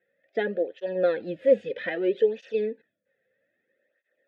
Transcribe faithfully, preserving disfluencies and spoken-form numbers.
占卜中呢，以自己牌为中心，